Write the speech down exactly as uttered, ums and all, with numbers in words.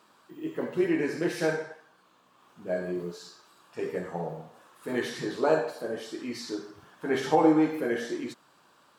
he completed his mission, then he was taken home. Finished his Lent, finished the Easter, finished Holy Week, finished the Easter.